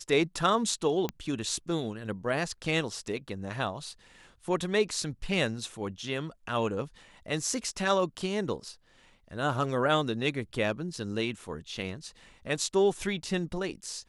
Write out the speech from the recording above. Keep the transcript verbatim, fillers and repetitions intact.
Stayed, Tom stole a pewter spoon and a brass candlestick in the house for to make some pens for Jim out of, and six tallow candles. And I hung around the nigger cabins and laid for a chance, and stole three tin plates,